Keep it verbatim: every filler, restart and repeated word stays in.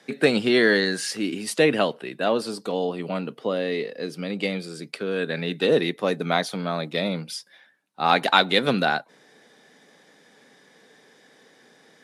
Big thing here is he, he stayed healthy. That was his goal. He wanted to play as many games as he could, and he did. He played the maximum amount of games. Uh, I'll give him that.